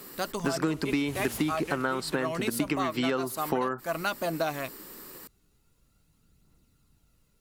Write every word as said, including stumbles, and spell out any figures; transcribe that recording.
This is going to be the big announcement, the big reveal for